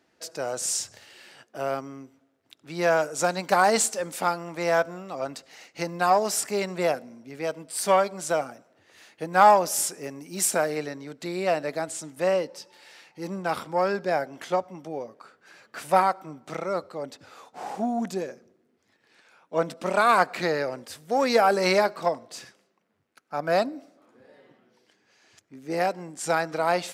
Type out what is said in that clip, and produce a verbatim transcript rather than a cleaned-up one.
dass ähm, wir seinen Geist empfangen werden und hinausgehen werden. Wir werden Zeugen sein. Hinaus in Israel, in Judäa, in der ganzen Welt, hin nach Mollbergen, Cloppenburg, Quakenbrück und Hude und Brake und wo ihr alle herkommt. Amen. Wir werden sein Reich